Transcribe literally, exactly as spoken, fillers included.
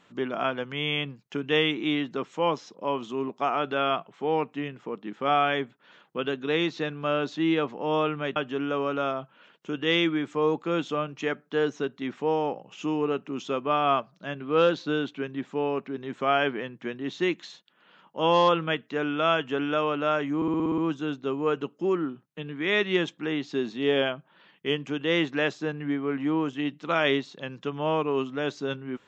Rabbil Alameen. Today is the fourth of Zulqa'dah, fourteen forty-five. With the grace and mercy of Almighty Jalla wala, today we focus on chapter thirty-four, Surah Sabah, and verses twenty-four, twenty-five, and twenty-six. Almighty Allah Jalla wala uses the word Qul in various places here. In today's lesson we will use it thrice, and tomorrow's lesson we